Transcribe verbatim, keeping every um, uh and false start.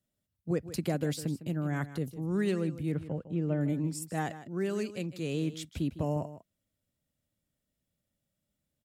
whip together some interactive, really beautiful e-learnings that really engage people